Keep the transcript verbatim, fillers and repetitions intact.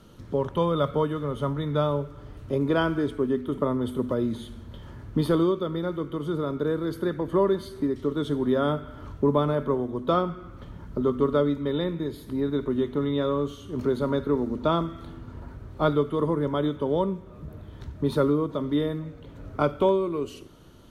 por todo el apoyo que nos han brindado en grandes proyectos para nuestro país. Mi saludo también al doctor César Andrés Restrepo Flores, director de Seguridad Urbana de Probogotá, al doctor David Meléndez, líder del proyecto Línea dos, Empresa Metro de Bogotá, al doctor Jorge Mario Tobón. Mi saludo también a todos los